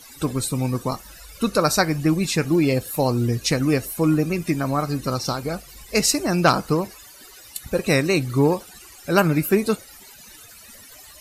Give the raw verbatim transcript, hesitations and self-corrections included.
tutto questo mondo qua. Tutta la saga di The Witcher lui è folle, cioè lui è follemente innamorato di tutta la saga, e se n'è andato perché leggo, l'hanno riferito